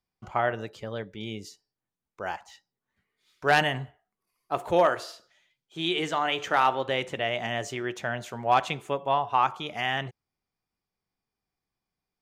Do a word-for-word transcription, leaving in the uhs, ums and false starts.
part of the Killer Bees, Brett. Brennan, of course, he is on a travel day today, and as he returns from watching football, hockey, and